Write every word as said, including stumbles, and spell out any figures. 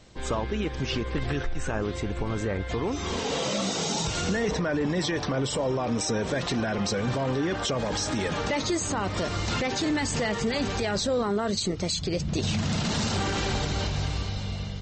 altı yetmiş yeddi qırx iki sayılı telefona zəng vurun. Nə etməli, necə etməli suallarınızı vəkillərimizə ünvanlayıb cavab istəyir. Vəkil saatı, vəkil məsləhətinə ehtiyacı olanlar üçün təşkil etdik.